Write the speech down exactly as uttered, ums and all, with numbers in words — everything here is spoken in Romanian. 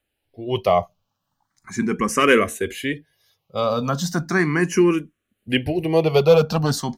cu Utah și în deplasare la Sepsi. În aceste trei meciuri, din punctul meu de vedere, trebuie să